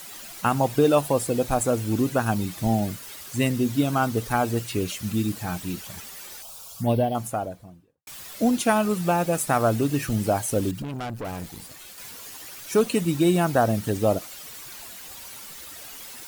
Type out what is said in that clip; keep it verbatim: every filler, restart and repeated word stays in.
اما بلافاصله پس از ورود به همیلتون زندگی من به طرز چشمگیری تغییر کرد. مادرم سرطان گرفت. اون چند روز بعد از تولد شانزده سالگی من درگذشت. شوک دیگه‌ای هم در انتظارم.